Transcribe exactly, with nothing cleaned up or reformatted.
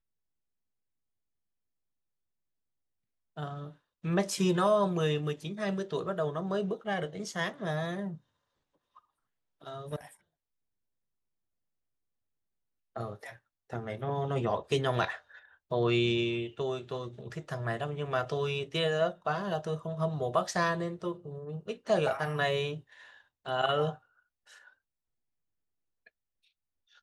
Ờ, Messi nó mười mười chín hai mươi tuổi bắt đầu nó mới bước ra được ánh sáng mà. Ờ, ờ thằng, thằng này nó nó giỏi kinh không ạ? Tôi tôi tôi cũng thích thằng này lắm, nhưng mà tôi tiếc đó quá là tôi không hâm mộ Barca nên tôi cũng ít theo dõi thằng này. Ờ,